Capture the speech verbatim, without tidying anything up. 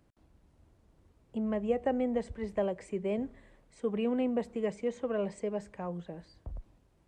Immediatament després de l'accident s'obrí una investigació sobre les seves causes.